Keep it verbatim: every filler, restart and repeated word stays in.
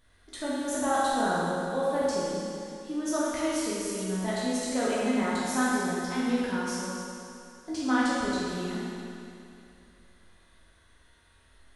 When he was about twelve or thirteen, he was on a coasting steamer that used to go in and out of Sunderland and Newcastle, and he might have put him here.